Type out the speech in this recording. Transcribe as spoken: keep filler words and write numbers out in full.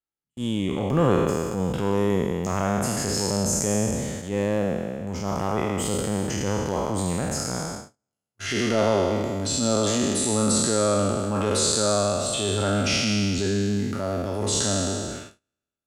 I ono byly nájemci československé je možná i určitého tlaku z Německa. Už udával, my jsme rozdíl Slovenska, Maďarska, z těch hraničních zemí, právě Bavorska,